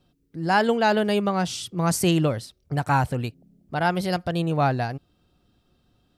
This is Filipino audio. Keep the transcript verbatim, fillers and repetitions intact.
lalong-lalo na yung mga, mga sailors na Catholic. Marami silang paniniwala